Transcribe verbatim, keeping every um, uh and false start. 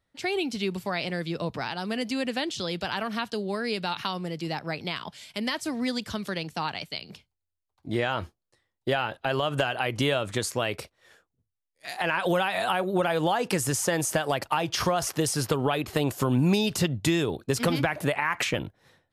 training to do before I interview Oprah, and I'm going to do it eventually, but I don't have to worry about how I'm going to do that right now. And that's a really comforting thought, I think. Yeah. Yeah. I love that idea of just like, and I, what I, I, what I like is the sense that like, I trust this is the right thing for me to do. This comes mm-hmm. back to the action.